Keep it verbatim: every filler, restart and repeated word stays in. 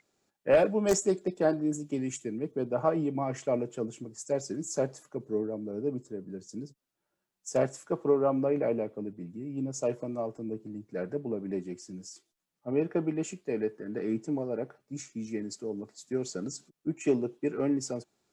Eğer bu meslekte kendinizi geliştirmek ve daha iyi maaşlarla çalışmak isterseniz sertifika programları da bitirebilirsiniz. Sertifika programlarıyla alakalı bilgiyi yine sayfanın altındaki linklerde bulabileceksiniz. Amerika Birleşik Devletleri'nde eğitim alarak diş hijyenisti olmak istiyorsanız üç yıllık bir ön lisans